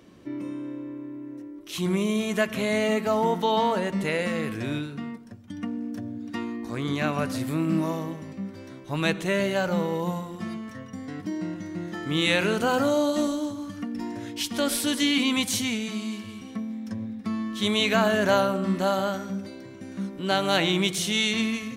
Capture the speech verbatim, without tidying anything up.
君だけが覚えてる。今夜は自分を褒めてやろう。見えるだろう一筋道、君が選んだ長い道。